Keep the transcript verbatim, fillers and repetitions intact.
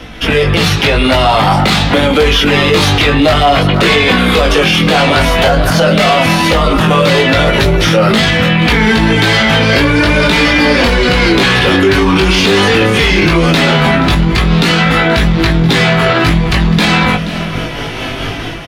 Из кино, мы вышли из кино. Ты хочешь там остаться, но сон твой нарушен. Так любишь эти фильмы.